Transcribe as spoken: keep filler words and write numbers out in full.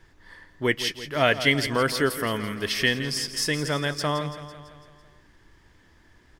which uh, James Mercer from the Shins sings on that song.